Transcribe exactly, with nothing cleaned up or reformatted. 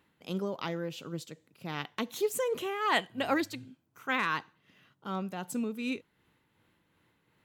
Anglo-Irish aristocrat. I keep saying cat. No, aristocrat. Um, that's a movie.